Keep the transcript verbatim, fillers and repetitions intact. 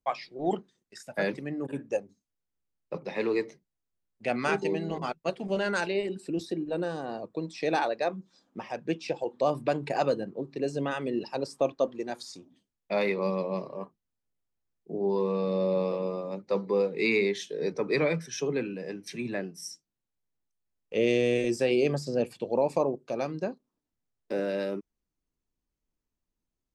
شهور استفدت حلو. منه جدا، طب ده حلو جدا. جمعت منه و... معلومات، وبناء عليه الفلوس اللي انا كنت شايلها على جنب ما حبيتش احطها في بنك ابدا، قلت لازم اعمل حاجه ستارت اب لنفسي. ايوه اه اه و طب ايه ش- طب ايه رأيك في الشغل ال- الفريلانس؟ إيه زي ايه مثلا؟ زي الفوتوغرافر والكلام ده.